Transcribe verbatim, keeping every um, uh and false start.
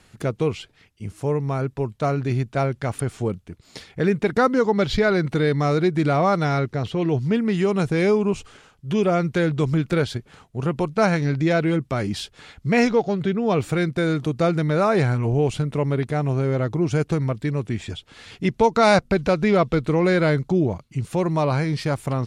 catorce, informa el portal digital Café Fuerte. El intercambio comercial entre Madrid y La Habana alcanzó los mil millones de euros durante el dos mil trece, un reportaje en el diario El País. México continúa al frente del total de medallas en los Juegos Centroamericanos de Veracruz, esto en Martín Noticias. Y poca expectativa petrolera en Cuba, informa la agencia francesa